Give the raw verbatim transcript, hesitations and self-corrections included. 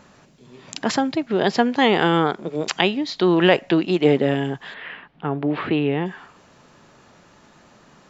Sometimes sometime uh I used to like to eat at the uh buffet ah